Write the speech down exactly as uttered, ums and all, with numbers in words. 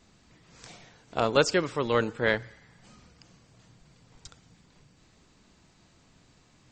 Uh, let's go before the Lord in prayer.